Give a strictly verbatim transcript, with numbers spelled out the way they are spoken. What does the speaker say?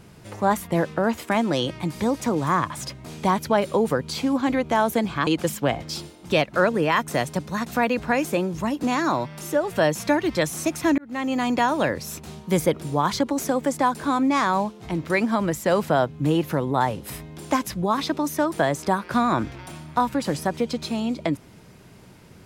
Plus, they're earth-friendly and built to last. That's why over two hundred thousand have made the switch. Get early access to Black Friday pricing right now. Sofas start at just six hundred ninety-nine dollars. Visit washable sofas dot com now and bring home a sofa made for life. That's washable sofas dot com. Offers are subject to change and